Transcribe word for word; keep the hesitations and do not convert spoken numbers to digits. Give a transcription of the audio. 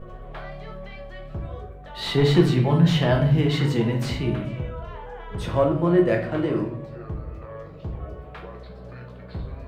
শেষে জীবন শ্যান হয়ে এসে জেনেছি, ঝলমলে দেখালেও